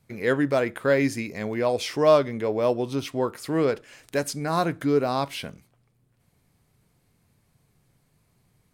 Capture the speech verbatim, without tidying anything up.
everybody crazy and we all shrug and go, well, we'll just work through it. That's not a good option.